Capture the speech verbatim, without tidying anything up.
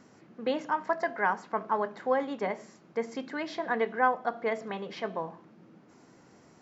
Based on photographs from our tour leaders, the situation on the ground appears manageable.